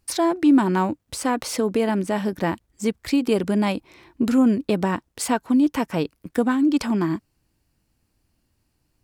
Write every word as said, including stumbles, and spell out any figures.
लेथ्रा बिमानाव फिसा फिसौ बेराम जाहोग्रा जिबख्रि देरबोनाय भ्रुण एबा फिसाख'नि थाखाय गोबां गिथावना।